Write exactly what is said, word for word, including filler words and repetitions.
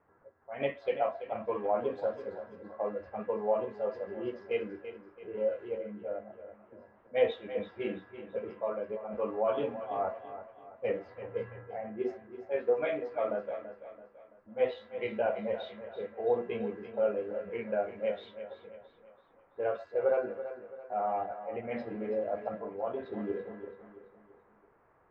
finite set of control volume sources, we call this control volume source of each cell here, here in the mesh you can see that is called as a control volume or cells. Okay. And this this domain is called as a mesh, grid or mesh. The whole thing is called as a grid or mesh. There are several uh, elements in the uh, control volumes in the